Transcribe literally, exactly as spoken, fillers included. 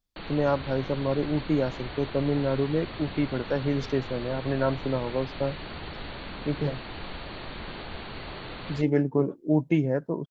इसमें आप भाई साहब हमारे ऊटी आ सकते हो। तमिलनाडु में एक ऊटी पड़ता है, हिल स्टेशन है, आपने नाम सुना होगा उसका। ठीक है। जी बिल्कुल, ऊटी है तो